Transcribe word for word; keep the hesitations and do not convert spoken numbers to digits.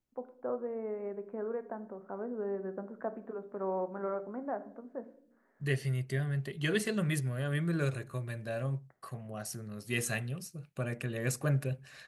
un poquito de, de que dure tanto, ¿sabes? De, de tantos capítulos, pero ¿me lo recomiendas entonces? Definitivamente. Yo decía lo mismo, ¿eh? A mí me lo recomendaron como hace unos diez años, para que le hagas cuenta.